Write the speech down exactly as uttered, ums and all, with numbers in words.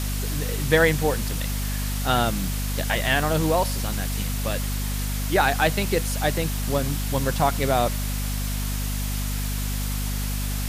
Very important to me. Um, I, and I don't know who else is on that team, but yeah, I, I think it's. I think when when we're talking about